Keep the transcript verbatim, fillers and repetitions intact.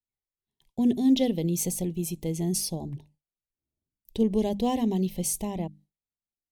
Un înger venise să-l viziteze în somn. Tulburătoarea manifestare